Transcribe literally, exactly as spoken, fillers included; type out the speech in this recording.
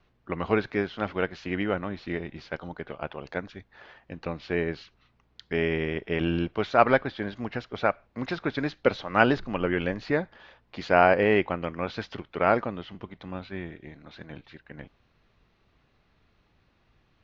Lo mejor es que es una figura que sigue viva, ¿no? Y sigue, y está como que a tu alcance. Entonces, eh, él pues habla cuestiones, muchas cosas, muchas cuestiones personales como la violencia, quizá eh, cuando no es estructural, cuando es un poquito más, eh, eh, no sé, en el circo, en el...